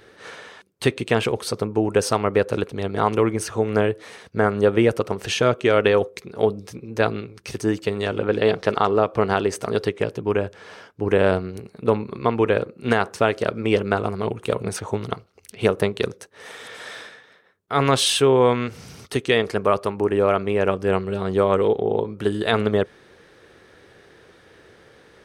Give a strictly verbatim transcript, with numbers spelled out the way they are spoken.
Tycker kanske också att de borde samarbeta lite mer med andra organisationer, men jag vet att de försöker göra det, och, och den kritiken gäller väl egentligen alla på den här listan. Jag tycker att det borde, borde, de, man borde nätverka mer mellan de här olika organisationerna, helt enkelt. Annars så tycker jag egentligen bara att de borde göra mer av det de redan gör och, och bli ännu mer